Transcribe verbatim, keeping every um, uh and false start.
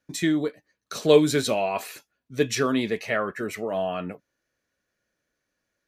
two closes off the journey the characters were on.